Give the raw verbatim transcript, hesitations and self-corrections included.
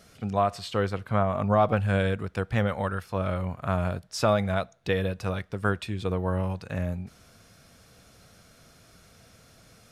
been lots of stories that have come out on Robinhood with their payment order flow, uh, selling that data to like the Virtus of the world. And